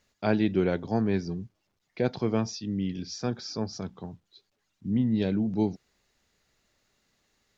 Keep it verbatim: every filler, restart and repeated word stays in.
Allée de la Grand-Maison, quatre-vingt-six mille cinq cent cinquante Mignaloux-Beauvau